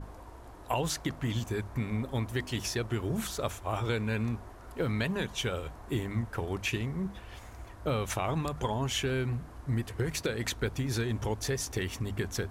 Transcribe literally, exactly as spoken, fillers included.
ausgebildeten und wirklich sehr berufserfahrenen Manager im Coaching, Pharmabranche mit höchster Expertise in Prozesstechnik et cetera.